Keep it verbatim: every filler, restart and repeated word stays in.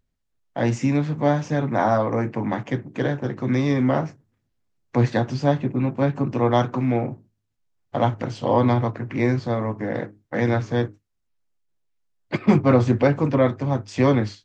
Ahí sí no se puede hacer nada, bro. Y por más que tú quieras estar con ella y demás, pues ya tú sabes que tú no puedes controlar como a las personas, lo que piensan, lo que pueden hacer, pero sí puedes controlar tus acciones.